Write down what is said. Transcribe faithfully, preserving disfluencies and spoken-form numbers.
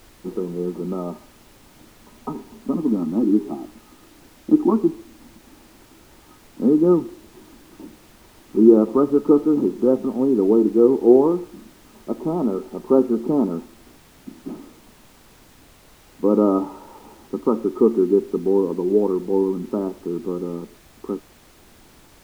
So there's an, uh, oh, son of a gun, that is hot. It's working. There you go. The uh, pressure cooker is definitely the way to go, or a canner, a pressure canner. But uh, the pressure cooker gets the boil, the water boiling faster, but uh,